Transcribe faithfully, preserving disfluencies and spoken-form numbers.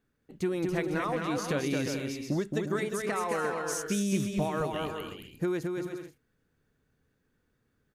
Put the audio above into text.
doing, doing technology, technology studies, studies with the, with great, the great scholar, scholar Steve Barley, Barley, who is who is